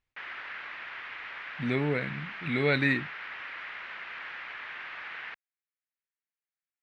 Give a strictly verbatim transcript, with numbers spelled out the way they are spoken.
اللي هو يعني اللي هو ليه؟